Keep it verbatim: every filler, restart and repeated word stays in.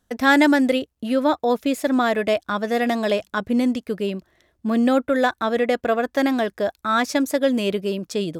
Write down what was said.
പ്രധാനമന്ത്രി യുവ ഓഫീസർമാരുടെ അവതരണങ്ങളെ അഭിനന്ദിക്കുകയും മുന്നോട്ടുള്ള അവരുടെ പ്രവർത്തനങ്ങൾക്ക് ആശംസകൾ നേരുകയും ചെയ്തു.